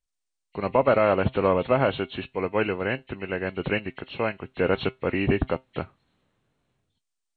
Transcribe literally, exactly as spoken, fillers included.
Kuna paberajalehed loevad vähesed, siis pole palju variante, millega enda trendikad soengut ja rätsepariideid katta.